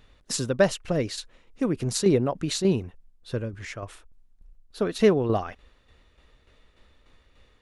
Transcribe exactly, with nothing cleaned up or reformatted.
"This is the best place. Here we can see and not be seen," said Ergushov. "So it's here we'll lie."